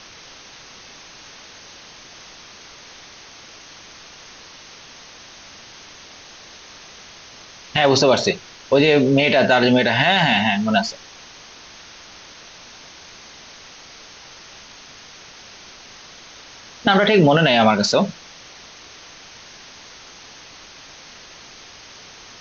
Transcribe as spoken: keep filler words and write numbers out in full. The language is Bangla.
হ্যাঁ, বুঝতে পারছি। ওই যে মেয়েটা, তার যে মেয়েটা, হ্যাঁ হ্যাঁ হ্যাঁ, মনে আছে। নামটা ঠিক মনে নাই আমার কাছেও।